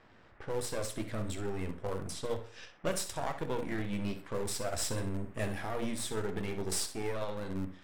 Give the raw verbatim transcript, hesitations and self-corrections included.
process becomes really important. So let's talk about your unique process and, and how you've sort of been able to scale and